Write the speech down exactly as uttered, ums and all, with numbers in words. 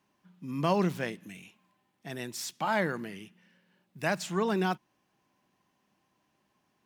motivate me and inspire me, that's really not